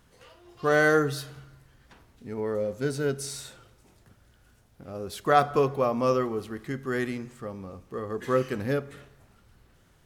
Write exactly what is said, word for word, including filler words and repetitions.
prayers, your uh, visits, uh, the scrapbook while Mother was recuperating from uh, her broken hip,